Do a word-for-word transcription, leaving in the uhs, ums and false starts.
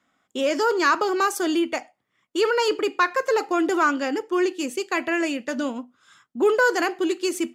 ஏதோ ஞாபகமா சொல்லிட்ட, இவனை இப்படி பக்கத்துல கொண்டு வாங்கன்னு புலிகேசி கட்டளை இட்டதும் குண்டோதரன் புலிகேசி